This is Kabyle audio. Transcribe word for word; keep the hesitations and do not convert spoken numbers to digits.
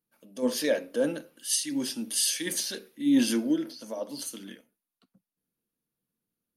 Ddurt iɛeddan, s yiwet n tesfift i yezwel tbeɛdeḍ fell-i.